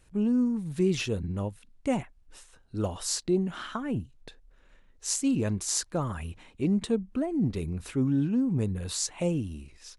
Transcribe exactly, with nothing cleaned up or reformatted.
blue vision of depth lost in height, sea and sky interblending through luminous haze.